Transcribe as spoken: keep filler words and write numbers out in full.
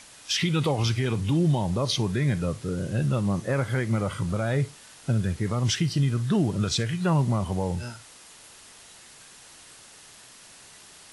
Schiet het toch eens een keer op doel, man. Dat soort dingen. Dat, uh, hè, dan, dan erger ik me dat gebrei. En dan denk ik, waarom schiet je niet op doel? En dat zeg ik dan ook maar gewoon. Ja.